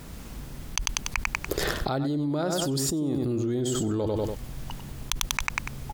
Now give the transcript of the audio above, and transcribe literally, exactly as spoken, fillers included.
A liin ma suusin nzuein su lo.